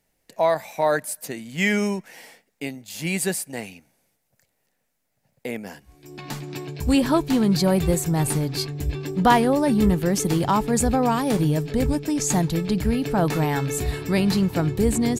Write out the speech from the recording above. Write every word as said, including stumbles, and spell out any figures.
our hearts to you in Jesus' name. Amen. We hope you enjoyed this message. Biola University offers a variety of biblically centered degree programs ranging from business,